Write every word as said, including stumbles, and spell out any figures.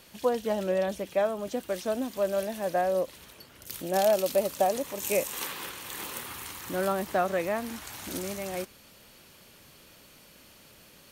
Pues ya se me hubieran secado. Muchas personas pues no les ha dado nada a los vegetales porque no lo han estado regando. Miren ahí.